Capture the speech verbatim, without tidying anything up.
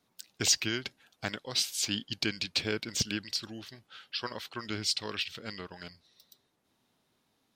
Es gilt, eine Ostsee-Identität ins Leben zu rufen, schon aufgrund der historischen Veränderungen.